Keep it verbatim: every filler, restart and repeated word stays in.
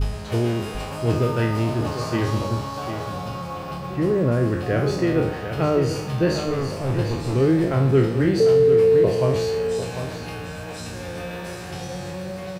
told was that they needed to save money. Julie and I were devastated as this was out of the blue, and the reason the house